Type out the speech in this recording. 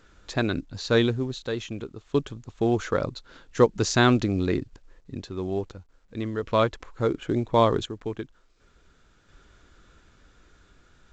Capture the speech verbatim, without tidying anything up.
Tennant, a sailor who was stationed at the foot of the fore shrouds, dropped the sounding lead into the water, and in reply to Procope's inquiries reported